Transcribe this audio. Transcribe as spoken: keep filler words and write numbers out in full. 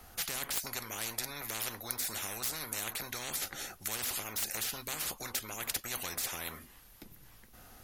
Stärksten Gemeinden waren Gunzenhausen, Merkendorf, Wolframs-Eschenbach und Markt Berolzheim.